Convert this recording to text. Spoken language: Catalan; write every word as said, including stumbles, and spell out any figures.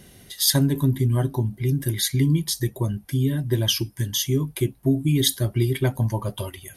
S'han de continuar complint els límits de quantia de la subvenció que pugui establir la convocatòria.